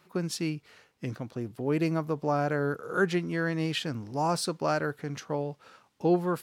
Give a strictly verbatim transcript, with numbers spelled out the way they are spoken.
frequency, incomplete voiding of the bladder, urgent urination, loss of bladder control, over